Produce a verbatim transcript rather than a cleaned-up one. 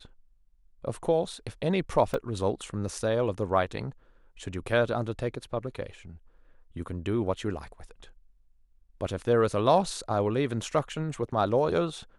Of course, if any profit results from the sale of the writing, should you care to undertake its publication, you can do what you like with it. But if there is a loss, I will leave instructions with my lawyers